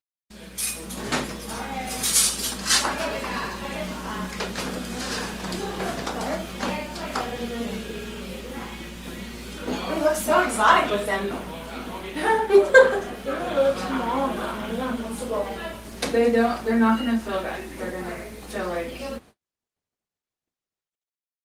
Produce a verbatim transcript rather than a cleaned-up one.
You look so exotic with them. They don't, they're not going to feel good. They're going to feel like